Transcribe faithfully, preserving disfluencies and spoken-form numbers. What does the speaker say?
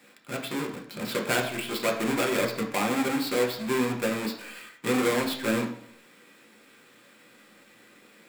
Absolutely. And so pastors, just like anybody else, can find themselves doing things in their own strength,